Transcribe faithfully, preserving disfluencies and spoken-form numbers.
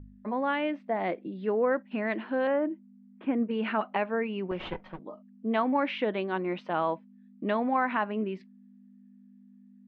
normalize that your parenthood can be however you wish it to look. No more shoulding on yourself. No more having these